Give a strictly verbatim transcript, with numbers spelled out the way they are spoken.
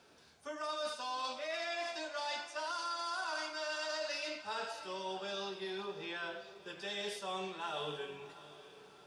For our song is the right time, early in Padstow will you hear the day song loud and clear.